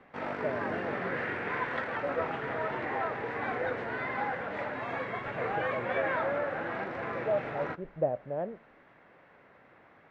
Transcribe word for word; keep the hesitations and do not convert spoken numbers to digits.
ก็เขาคิดแบบนั้น